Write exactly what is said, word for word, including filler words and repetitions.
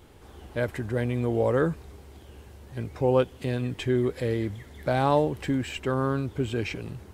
after draining the water and pull it into a bow to stern position.